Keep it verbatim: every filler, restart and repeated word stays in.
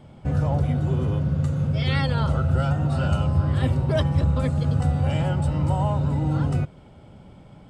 Call you up. Yeah, no. Or cries out for you. I'm not going. And tomorrow.